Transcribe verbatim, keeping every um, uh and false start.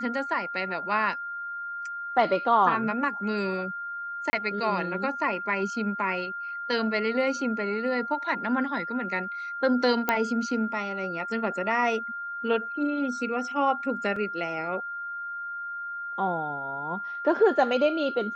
ฉันจะใส่ไปแบบว่าใส่ไปก่อนตามน้ำหนักมือใส่ไปอืก่อนแล้วก็ใส่มไปชิมไปเติมไปเรื่อยๆชิมไปเรื่อยๆพวกผัดน้ำมันหอยก็เหมือนกันเติมเติมไปชิมชิมไปอะไรอย่างเงี้ยจนกว่าจะได้รสที่คิดว่าชอบถูกจริตแล้วอ๋อก็คือจะไม่ได้มีเป็น